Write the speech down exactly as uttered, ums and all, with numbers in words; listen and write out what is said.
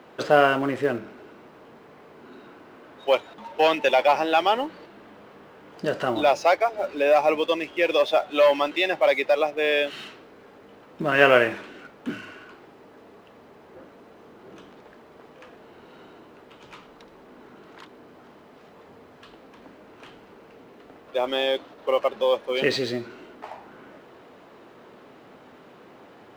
esta munición? Pues ponte la caja en la mano. Ya estamos. La sacas, le das al botón izquierdo, o sea, lo mantienes para quitarlas de... Bueno, ya lo haré. Déjame colocar todo esto bien. Sí, sí, sí.